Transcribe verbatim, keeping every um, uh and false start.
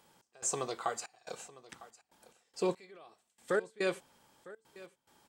as some of the cards have. Some of the cards have. So we'll kick it off. First we have, first we have